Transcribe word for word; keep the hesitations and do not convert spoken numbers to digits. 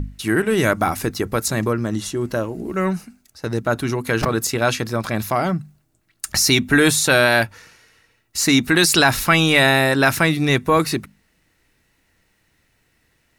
Là, il y a, ben, en fait, il n'y a pas de symbole malicieux au tarot. Là. Ça dépend toujours quel genre de tirage que tu es en train de faire. C'est plus, euh, c'est plus la fin, euh, la fin d'une époque. C'est